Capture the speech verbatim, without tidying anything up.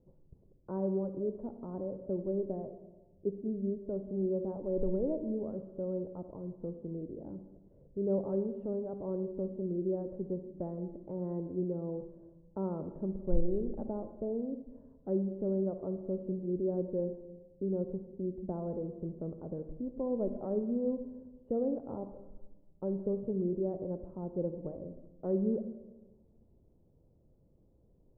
I want you to audit the way that, if you use social media that way, the way that you are showing up on social media. You know, are you showing up on social media to just vent and, you know, um, complain about things? Are you showing up on social media just, you know, to seek validation from other people? Like, are you showing up on social media in a positive way? Are you